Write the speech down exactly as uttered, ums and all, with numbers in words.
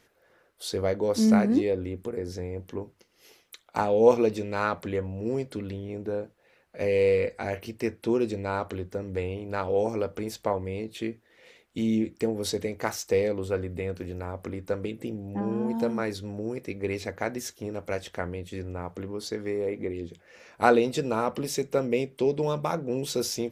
Você vai gostar de ir Uhum. ali, por exemplo. A orla de Nápoles é muito linda. É, a arquitetura de Nápoles também, na orla principalmente. E tem, você tem castelos ali dentro de Nápoles. E também tem muita, Ah, mas muita igreja. A cada esquina praticamente de Nápoles você vê a igreja. Além de Nápoles, você também toda uma bagunça assim